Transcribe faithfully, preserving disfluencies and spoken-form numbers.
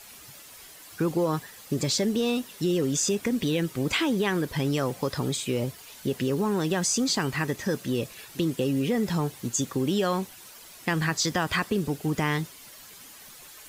如果你的身边也有一些跟别人不太一样的朋友或同学，也别忘了要欣赏他的特别，并给予认同以及鼓励哦，让他知道他并不孤单。